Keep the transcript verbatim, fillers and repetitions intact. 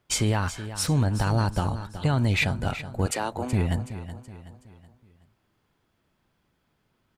西亚苏门答腊岛廖内省的国家公园。